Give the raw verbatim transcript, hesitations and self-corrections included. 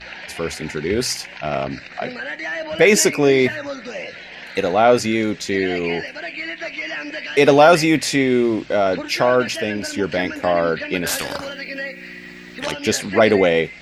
it's first introduced. Um, I, basically, it allows you to it allows you to uh, charge things to your bank card in a store, like just right away